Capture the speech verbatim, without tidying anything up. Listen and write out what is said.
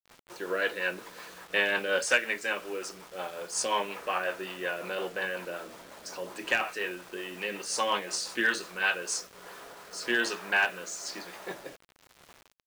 with your right hand. And a second example is a song by the uh, metal band, um, it's called Decapitated. The name of the song is Spheres of Madness. Spheres of Madness, excuse me.